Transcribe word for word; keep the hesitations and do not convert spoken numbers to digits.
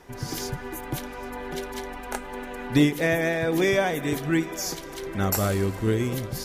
The air where I dey breathe, now by your grace.